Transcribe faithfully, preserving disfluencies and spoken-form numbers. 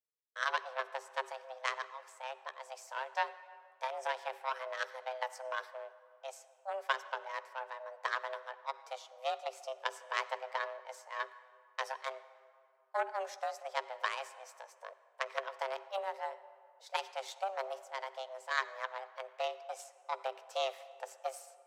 Aber ich mache das tatsächlich leider auch seltener, als ich sollte, denn solche Vorher-Nachher-Bilder zu machen, ist unfassbar wertvoll, weil man dabei nochmal optisch wirklich sieht, was weitergegangen ist. Ja? Also ein unumstößlicher Beweis ist das dann. Dann kann auch deine innere schlechte Stimme nichts mehr dagegen sagen, ja? Weil ein Bild ist objektiv, das ist